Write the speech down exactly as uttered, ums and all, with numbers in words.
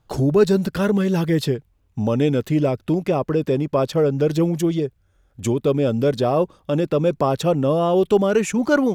ખૂબ જ અંધકારમય લાગે છે. મને નથી લાગતું કે આપણે તેની પાછળ અંદર જવું જોઈએ. જો તમે અંદર જાઓ અને તમે પાછા ન આવો તો મારે શું કરવું?